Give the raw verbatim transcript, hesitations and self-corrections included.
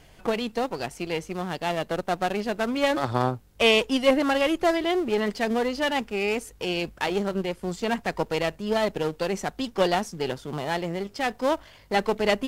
Cuerito, porque así le decimos acá a la torta parrilla también. Ajá. Eh, y desde Margarita Belén viene el Chango Orellana, que es, eh, ahí es donde funciona esta cooperativa de productores apícolas de los humedales del Chaco. La cooperativa